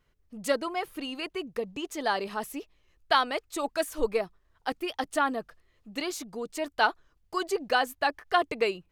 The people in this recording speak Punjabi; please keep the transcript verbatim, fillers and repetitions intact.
ਜਦੋਂ ਮੈਂ ਫ੍ਰੀਵੇਅ 'ਤੇ ਗੱਡੀ ਚੱਲਾ ਰਿਹਾ ਸੀ ਤਾਂ ਮੈਂ ਚੌਕਸ ਹੋ ਗਿਆ ਅਤੇ ਅਚਾਨਕ ਦਰਿਸ਼ਗੋਚਰਤਾ ਕੁੱਝ ਗਜ਼ ਤੱਕ ਘਟ ਗਈ।